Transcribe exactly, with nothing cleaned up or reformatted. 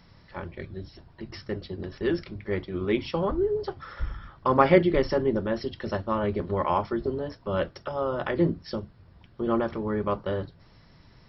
contract this extension this is. Congratulations. Um, I had you guys send me the message because I thought I'd get more offers than this, but uh, I didn't, so we don't have to worry about that.